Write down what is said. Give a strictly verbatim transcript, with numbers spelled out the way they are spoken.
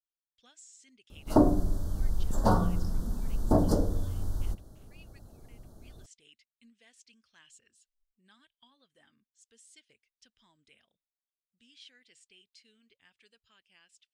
plus syndicated or generalized recordings online and pre-recorded real estate investing classes, not all of them specific to Palmdale. Be sure to stay tuned after the podcast